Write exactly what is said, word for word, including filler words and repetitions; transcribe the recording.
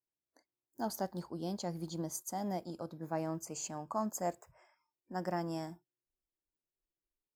Na ostatnich ujęciach widzimy scenę i odbywający się koncert. Nagranie